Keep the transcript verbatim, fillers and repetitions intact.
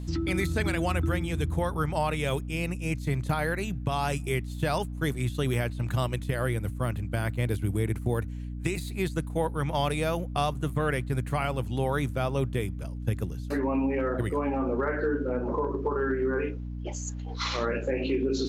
In this segment, I want to bring you the courtroom audio in its entirety by itself. Previously, we had some commentary on the front and back end as we waited for it. This is the courtroom audio of the verdict in the trial of Lori Vallow Daybell. Take a listen. Everyone, we are we going go. on the record. I'm the court reporter. Are you ready? Yes. All right, thank you. This is